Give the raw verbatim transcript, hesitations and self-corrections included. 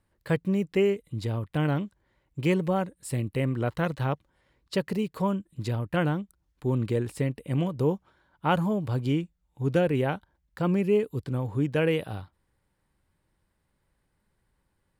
ᱠᱷᱟᱹᱴᱱᱤᱛᱮ ᱡᱟᱣ ᱴᱟᱲᱟᱝ ᱜᱮᱞᱵᱟᱨ ᱥᱮᱱᱴᱮᱢ ᱞᱟᱛᱟᱨ ᱫᱷᱟᱯ ᱪᱟᱹᱠᱨᱤ ᱠᱷᱚᱱ ᱡᱟᱣ ᱴᱟᱲᱟᱝ ᱯᱩᱱᱜᱮᱞ ᱥᱮᱱᱴ ᱮᱢᱚᱜ ᱫᱚ ᱟᱨᱦᱚᱸ ᱵᱷᱟᱹᱜᱤ ᱦᱩᱫᱟᱹ ᱨᱮᱭᱟᱜ ᱠᱟᱹᱢᱤᱨᱮ ᱩᱛᱱᱟᱹᱣ ᱦᱩᱭ ᱫᱟᱲᱮᱭᱟᱜᱼᱟ ᱾